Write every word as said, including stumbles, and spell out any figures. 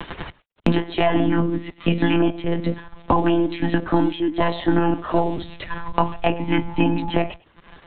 Gel use is limited owing to the computational cost of existing technology.